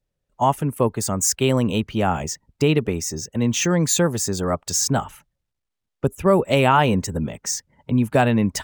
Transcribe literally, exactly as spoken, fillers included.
often focus on scaling A P Is, databases, and ensuring services are up to snuff. But throw A I into the mix, and you've got an entire